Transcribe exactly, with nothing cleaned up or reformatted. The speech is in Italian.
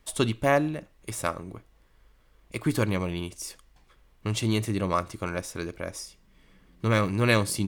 sto di pelle e sangue. E qui torniamo all'inizio. Non c'è niente di romantico nell'essere depressi. Non è un, non è un sintomo